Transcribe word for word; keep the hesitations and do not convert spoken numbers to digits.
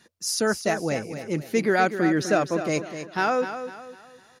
surf that way and figure out for yourself, okay, how